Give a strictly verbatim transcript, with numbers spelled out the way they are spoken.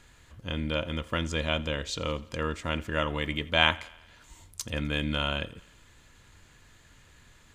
and uh, and the friends they had there. So they were trying to figure out a way to get back, and then uh,